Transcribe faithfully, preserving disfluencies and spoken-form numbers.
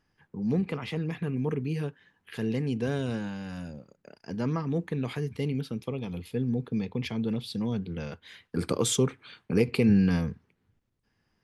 وممكن عشان المحنة اللي مر بيها خلاني ده أدمع. ممكن لو حد تاني مثلا اتفرج على الفيلم ممكن ما يكونش عنده نفس نوع ال- التأثر، ولكن